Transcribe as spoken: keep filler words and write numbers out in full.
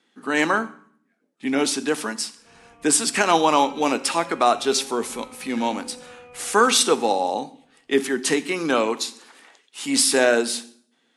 Grammar? Do you notice the difference? This is kind of what I want to talk about just for a few moments. First of all, if you're taking notes, he says,